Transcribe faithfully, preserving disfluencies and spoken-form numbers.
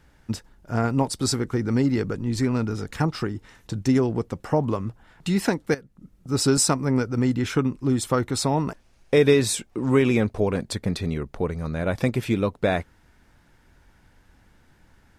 Uh, not specifically the media, but New Zealand as a country, to deal with the problem. Do you think that this is something that the media shouldn't lose focus on? It is really important to continue reporting on that. I think if you look back